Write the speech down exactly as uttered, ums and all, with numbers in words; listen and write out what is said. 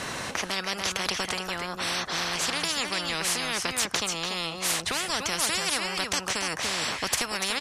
그날만 기다리거든요. 아, 힐링이군요. 수요일과 치킨이. 좋은 것 같아요. 수요일이 뭔가 딱 그, 어떻게 보면